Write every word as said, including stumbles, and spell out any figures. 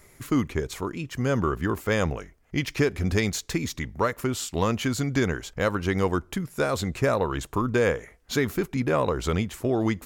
Food kits for each member of your family. Each kit contains tasty breakfasts, lunches, and dinners, averaging over two thousand calories per day. Save fifty dollars on each four-week